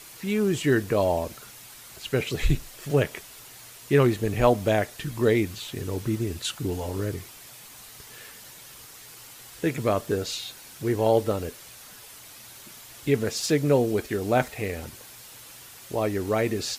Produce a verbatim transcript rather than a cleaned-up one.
fuse your dog, especially Flick. You know, he's been held back two grades in obedience school already. Think about this. We've all done it. Give a signal with your left hand while your right is